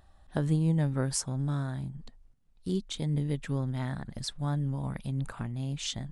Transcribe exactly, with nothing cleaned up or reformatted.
of the universal mind. Each individual man is one more incarnation